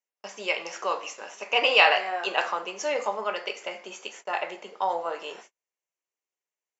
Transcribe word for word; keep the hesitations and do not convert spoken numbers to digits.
firstly you're in the school of business, secondly you're like yeah. in accounting, so you're confirm gonna take statistics, like everything all over again.